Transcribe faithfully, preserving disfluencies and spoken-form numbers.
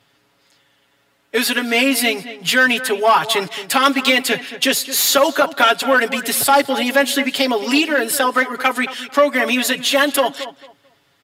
It was an amazing journey to watch. And Tom began to just soak up God's word and be discipled. And he eventually became a leader in the Celebrate Recovery program. He was a gentle